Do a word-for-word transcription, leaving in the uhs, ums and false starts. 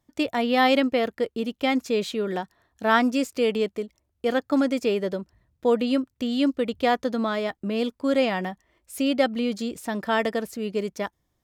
ഇരുപത്തിഅയ്യായിരം പേർക്ക് ഇരിക്കാൻ ശേഷിയുള്ള റാഞ്ചി സ്റ്റേഡിയത്തിൽ ഇറക്കുമതി ചെയ്തതും പൊടിയും തീയും പിടിക്കാത്തതുമായ മേൽക്കൂരയാണ് സിഡബ്ള്യുജി സംഘാടകർ സ്വീകരിച്ച